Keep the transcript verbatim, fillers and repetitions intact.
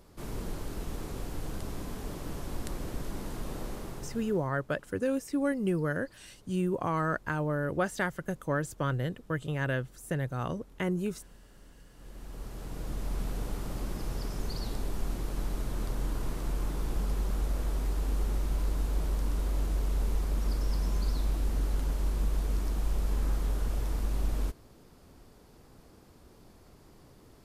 Who you are, but for those who are newer, you are our West Africa correspondent working out of Senegal, and you've